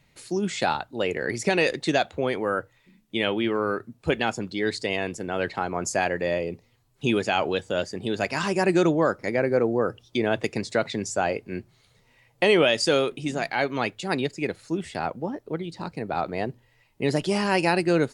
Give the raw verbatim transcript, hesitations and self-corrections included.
flu shot later. He's kind of to that point where, you know, we were putting out some deer stands another time on Saturday, and he was out with us, and he was like, oh, I got to go to work. I got to go to work, you know, at the construction site. And anyway, so he's like, I'm like, John, you have to get a flu shot. What? What are you talking about, man? And he was like, yeah, I got to go to